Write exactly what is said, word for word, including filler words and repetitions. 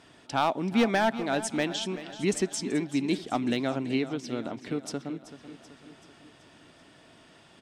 Und wir merken als Menschen, wir sitzen irgendwie nicht am längeren Hebel, sondern am kürzeren.